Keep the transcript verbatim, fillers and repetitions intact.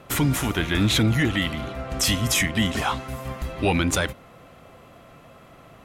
丰富的人生阅历里汲取力量，我们在